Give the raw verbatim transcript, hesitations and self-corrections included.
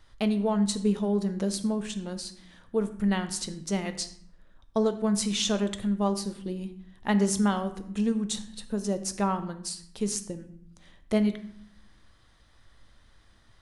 Anyone to behold him thus motionless would have pronounced him dead. All at once he shuddered convulsively, and his mouth, glued to Cosette's garments, kissed them. Then it